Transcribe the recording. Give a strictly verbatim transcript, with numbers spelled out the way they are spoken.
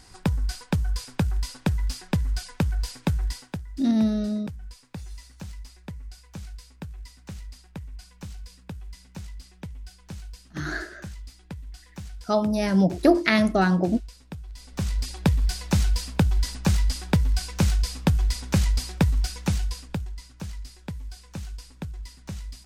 Ừm. Không nha, một chút an toàn cũng